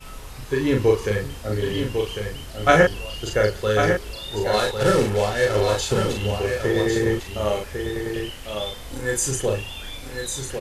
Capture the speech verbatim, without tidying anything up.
The Ian Book thing. I mean, the Ian Book thing. I, mean, I heard this guy play. I, heard this guy play. I don't know why I watched so much Ian Book. Uh, uh, and it's just like, and it's just like.